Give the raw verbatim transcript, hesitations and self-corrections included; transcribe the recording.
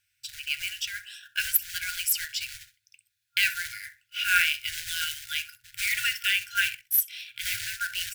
media manager, I was literally searching everywhere, high and low, like, where do I find clients? And I remember being